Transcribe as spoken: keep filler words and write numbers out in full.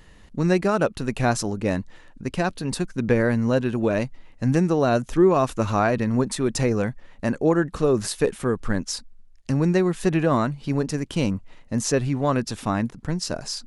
When they got up to the castle again, the captain took the bear and led it away, and then the lad threw off the hide and went to a tailor, and ordered clothes fit for a prince. And when they were fitted on, he went to the king, and said he wanted to find the princess.